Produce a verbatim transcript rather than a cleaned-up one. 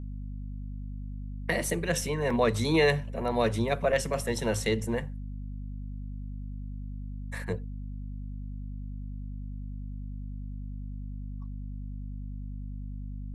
É sempre assim, né? Modinha, né? Tá na modinha, aparece bastante nas redes, né?